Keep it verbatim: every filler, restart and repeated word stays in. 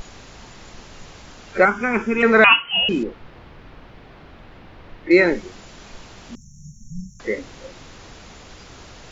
Какая хрен Россия? Пенки.